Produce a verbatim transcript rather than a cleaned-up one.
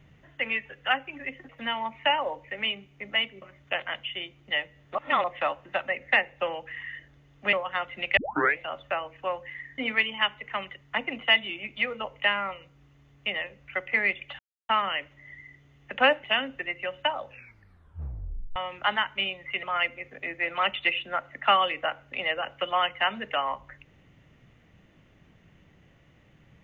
The thing is, I think this is to know ourselves. I mean, maybe we don't actually, you know, know ourselves. Does that make sense? Or we know how to negotiate ourselves. Well, you really have to come to. I can tell you, you, you were locked down, you know, for a period of time. The person turns with is yourself. Um, and that means, you know, my, in my tradition, that's the Kali, that's, you know, that's the light and the dark.